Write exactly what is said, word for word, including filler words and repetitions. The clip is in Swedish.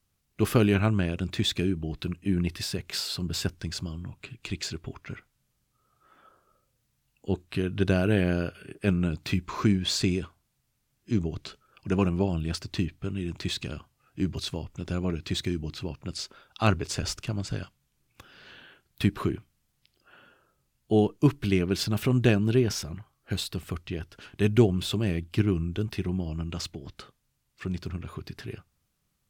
Då följer han med den tyska ubåten U nittiosex som besättningsman och krigsreporter. Och det där är en typ sju C ubåt. Och det var den vanligaste typen i den tyska ubåtsvapnet. Det här var det tyska ubåtsvapnets arbetshäst kan man säga. Typ sju. Och upplevelserna från den resan hösten fyrtioett, det är de som är grunden till romanen Das Boot från nittonhundrasjuttiotre.